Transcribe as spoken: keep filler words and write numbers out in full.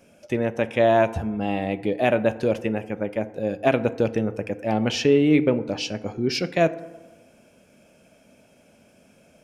történeteket, meg eredet történeteket, eredet történeteket elmeséljék, bemutassák a hősöket.